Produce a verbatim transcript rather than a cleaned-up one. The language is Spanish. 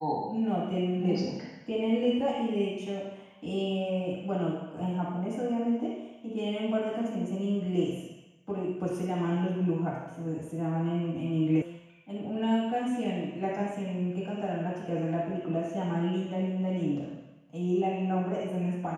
No, tienen letra. Música. Tienen letra y de hecho, eh, bueno, en japonés obviamente, y tienen un par de canciones en inglés, porque, pues se llaman los Blue Hearts, se, se llaman en, en inglés. En una canción, la canción que cantaron las chicas de la película se llama Linda, Linda, Linda, y la- el nombre es en español.